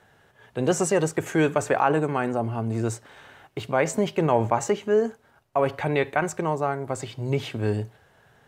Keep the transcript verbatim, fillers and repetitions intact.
Denn das ist ja das Gefühl, was wir alle gemeinsam haben, dieses, ich weiß nicht genau, was ich will, aber ich kann dir ganz genau sagen, was ich nicht will.